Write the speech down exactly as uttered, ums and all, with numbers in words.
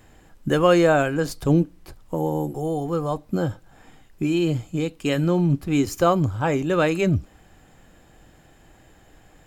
Det var jævles tungt å gå over vattnet. Vi gikk gjennom Tvistan hele veien.